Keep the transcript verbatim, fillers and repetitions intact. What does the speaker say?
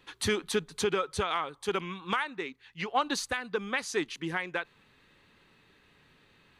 to, to, to, the, to, uh, to the mandate, you understand the message behind that